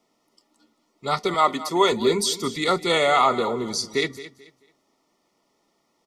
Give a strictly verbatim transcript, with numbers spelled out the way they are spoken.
Nach dem Abitur in Linz studierte er an der Universität.